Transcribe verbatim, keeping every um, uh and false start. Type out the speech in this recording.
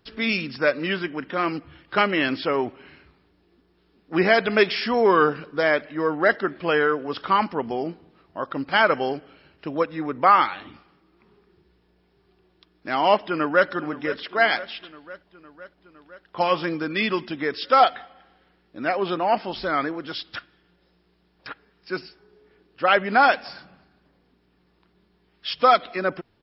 speeds that music would come come in. So we had to make sure that your record player was comparable or compatible to what you would buy. Now, often a record would get scratched, causing the needle to get stuck. And that was an awful sound. It would just, just drive you nuts. Stuck in a